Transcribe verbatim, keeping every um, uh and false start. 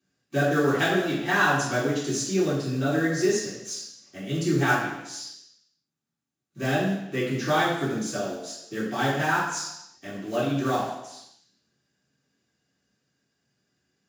that there were heavenly paths by which to steal into another existence and into happiness. Then they contrived for themselves their bypaths and bloody draughts.